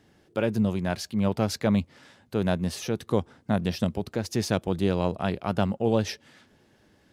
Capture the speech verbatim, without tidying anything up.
pred novinárskymi otázkami. To je na dnes všetko. Na dnešnom podcaste sa podieľal aj Adam Oleš.